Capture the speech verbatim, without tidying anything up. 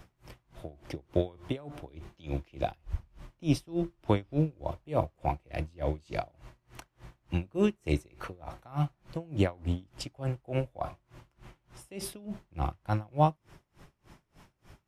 互脚部的表皮张起来，致使皮肤外表看起来妖娆。毋过，侪侪科学家拢怀疑即款讲法。色素若敢若我